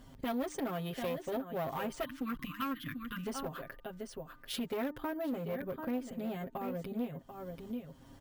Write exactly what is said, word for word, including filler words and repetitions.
Now listen, all ye faithful, while I set forth the object of this walk. Of this walk. She thereupon related what Grace and Anne already knew. Already knew.